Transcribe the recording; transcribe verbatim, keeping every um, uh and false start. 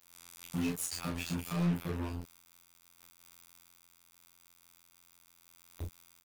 Jetzt habe ich den Faden verloren.